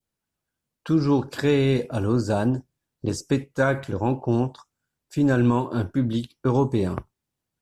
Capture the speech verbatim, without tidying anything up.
Toujours créés à Lausanne, les spectacles rencontrent finalement un public européen.